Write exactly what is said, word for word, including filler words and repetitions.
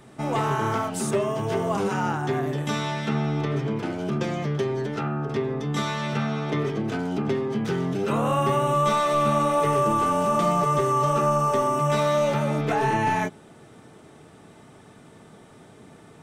I'm so high. No back.